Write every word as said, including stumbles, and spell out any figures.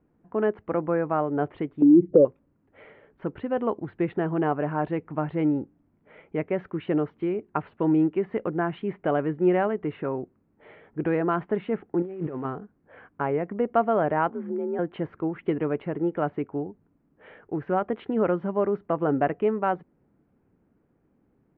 Nakonec probojoval na třetí místo. Co přivedlo úspěšného návrháře k vaření? Jaké zkušenosti a vzpomínky si odnáší z televizní reality show? Kdo je masterchef u něj doma? A jak by Pavel rád změnil českou štědrovečerní klasiku? U svátečního rozhovoru s Pavlem Berkim vás